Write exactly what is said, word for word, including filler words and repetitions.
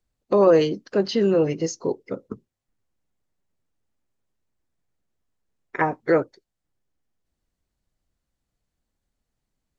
Oi, continue, desculpa. Ah, pronto.